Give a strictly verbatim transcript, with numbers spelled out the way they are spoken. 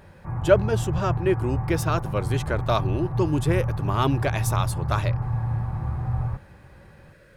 جب میں صبح اپنے گروپ کے ساتھ ورزش کرتا ہوں تو مجھے اتمام کا احساس ہوتا ہے۔